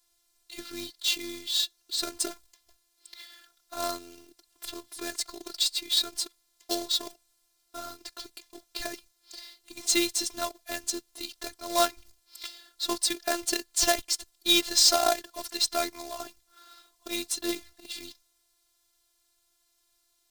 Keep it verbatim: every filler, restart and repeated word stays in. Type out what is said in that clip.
if we choose center, and for vertical let's choose center also, and click OK. You can see it has now entered the diagonal line. So to enter text either side of this diagonal line, what you need to do is you